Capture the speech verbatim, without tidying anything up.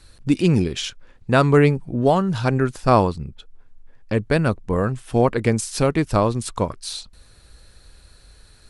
The English, numbering one hundred thousand, at Bannockburn fought against thirty thousand Scots.